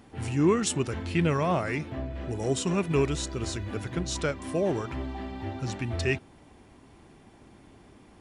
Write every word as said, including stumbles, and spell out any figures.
Viewers with a keener eye will also have noticed that a significant step forward has been taken.